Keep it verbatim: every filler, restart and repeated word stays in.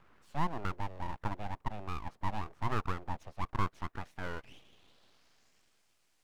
ma del, come dire, prima esperienza, no? Quando ci si approccia a questo